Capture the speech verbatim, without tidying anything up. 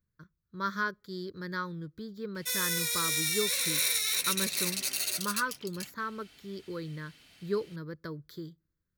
ꯃꯍꯥꯛꯀꯤ ꯃꯅꯥꯎꯅꯨꯄꯤꯒꯤ ꯃꯆꯥꯅꯨꯄꯥꯕꯨ ꯌꯣꯛꯈꯤ ꯑꯃꯁꯨꯡ ꯃꯍꯥꯛꯄꯨ ꯃꯁꯥꯃꯛꯀꯤ ꯑꯣꯏꯅ ꯌꯣꯛꯅꯕ ꯇꯧꯈꯤ꯫